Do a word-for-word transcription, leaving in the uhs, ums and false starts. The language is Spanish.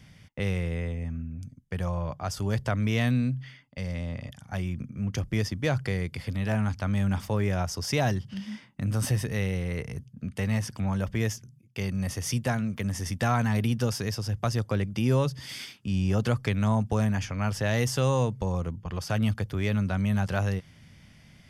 Eh, pero a su vez también eh, hay muchos pibes y pibas que, que generaron también una fobia social. Uh-huh. Entonces eh, tenés como los pibes que necesitan, que necesitaban a gritos esos espacios colectivos y otros que no pueden ayornarse a eso por, por los años que estuvieron también atrás de